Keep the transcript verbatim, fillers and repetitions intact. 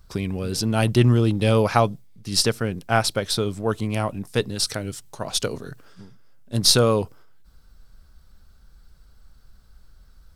clean was. And I didn't really know how these different aspects of working out and fitness kind of crossed over. Mm. And so